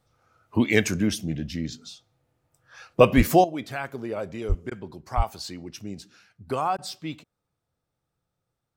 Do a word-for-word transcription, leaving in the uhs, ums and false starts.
who introduced me to Jesus. But before we tackle the idea of biblical prophecy, which means God speaking